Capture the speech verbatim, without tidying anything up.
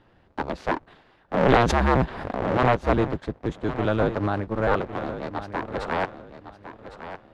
Tällaisessa yleensähän monet selitykset pystyy kyllä löytämään niin kuin reaalipuolella.